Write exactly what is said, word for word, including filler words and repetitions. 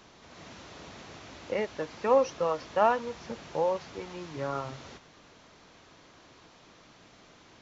Это все, что останется после меня.